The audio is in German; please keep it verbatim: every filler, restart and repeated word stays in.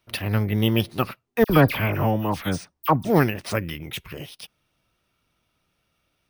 Abteilung genehmigt noch immer kein Homeoffice, obwohl nichts dagegen spricht.